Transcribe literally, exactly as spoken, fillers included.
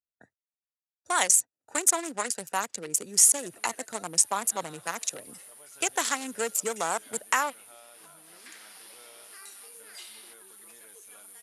Plus, Quince only works with factories that use safe, ethical, and responsible manufacturing. Get the high-end goods you'll love without